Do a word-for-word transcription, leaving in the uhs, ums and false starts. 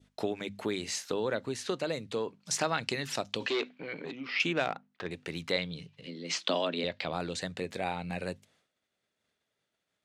come questo. Ora, questo talento stava anche nel fatto che mh, riusciva, perché per i temi e le storie a cavallo sempre tra narrativa